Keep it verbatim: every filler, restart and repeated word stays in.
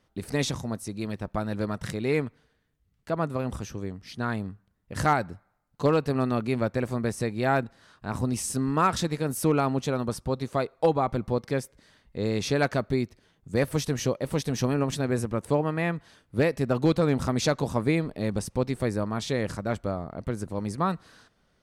לפני שאנחנו מציגים את הפאנל ומתחילים, כמה דברים חשובים. שניים. אחד, כל עוד אתם לא נוהגים והטלפון בהישג יד, אנחנו נשמח שתיכנסו לעמוד שלנו בספוטיפיי או באפל פודקאסט של הכפית, ואיפה שאתם, איפה שאתם שומעים, לא משנה באיזה פלטפורמה מהם, ותדרגו אותנו עם חמישה כוכבים, בספוטיפיי זה ממש חדש, באפל זה כבר מזמן,